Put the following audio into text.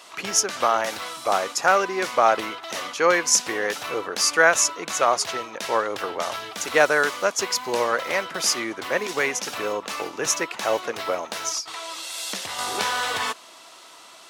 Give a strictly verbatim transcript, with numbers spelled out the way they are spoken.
peace of mind, vitality of body, and joy of spirit over stress, exhaustion, or overwhelm. Together, let's explore and pursue the many ways to build holistic health and wellness.